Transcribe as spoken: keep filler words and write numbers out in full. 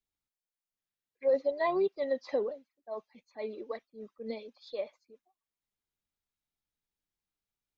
Roedd y newid yn y tywydd fel petai wedi'u gwneud lles iddo.